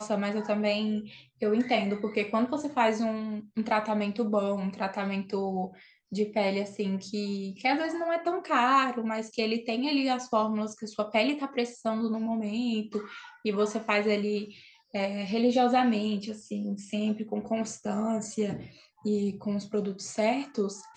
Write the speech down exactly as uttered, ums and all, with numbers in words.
mas eu também eu entendo, porque quando você faz um, um tratamento bom, um tratamento de pele, assim, que, que às vezes não é tão caro, mas que ele tem ali as fórmulas que a sua pele está precisando no momento, e você faz ali é, religiosamente, assim, sempre com constância e com os produtos certos,